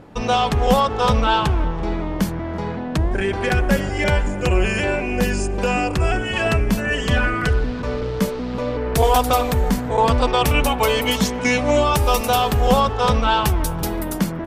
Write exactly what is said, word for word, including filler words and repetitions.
Вот она. Ребята, я здоровенный, здоровенный я. Вот он, вот она, рыба моей мечты. Вот она, вот она.